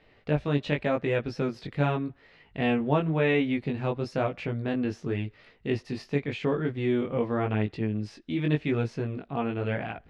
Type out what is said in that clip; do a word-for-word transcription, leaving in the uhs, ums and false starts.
Definitely check out the episodes to come. And one way you can help us out tremendously is to stick a short review over on iTunes, even if you listen on another app.